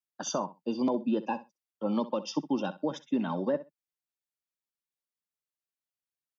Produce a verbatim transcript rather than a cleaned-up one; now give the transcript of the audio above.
Açò és una obvietat, però no pot suposar qüestionar o web.